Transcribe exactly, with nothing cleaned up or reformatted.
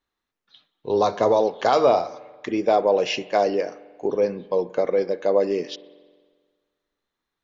La cavalcada! —cridava la xicalla, corrent pel carrer de cavallers.